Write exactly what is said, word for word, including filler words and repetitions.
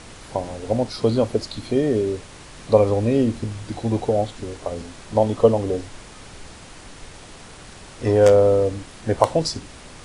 Enfin, vraiment, tu choisis en fait ce qu'il fait et dans la journée, il fait des cours de Coran, si tu veux, par exemple, dans l'école anglaise. Et euh, mais par contre, c'est